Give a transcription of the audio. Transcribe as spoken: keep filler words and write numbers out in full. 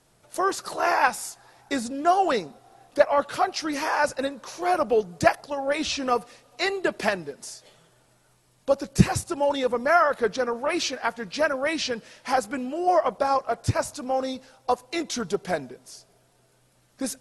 First class is knowing that our country has an incredible declaration of independence. But the testimony of America, generation after generation, has been more about a testimony of interdependence. This